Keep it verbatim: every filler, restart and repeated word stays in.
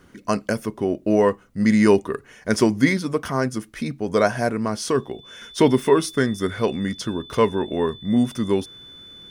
unethical, or mediocre. And so these are the kinds of people that I had in my circle. So the first things that helped me to recover or move through those